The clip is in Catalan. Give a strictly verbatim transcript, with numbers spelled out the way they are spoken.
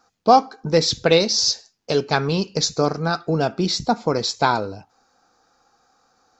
Poc després, el camí es torna una pista forestal.